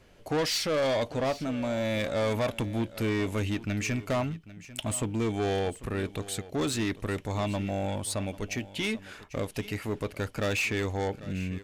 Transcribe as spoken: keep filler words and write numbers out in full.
Також акуратними варто бути вагітним жінкам, особливо при токсикозі і при поганому самопочутті. В таких випадках краще його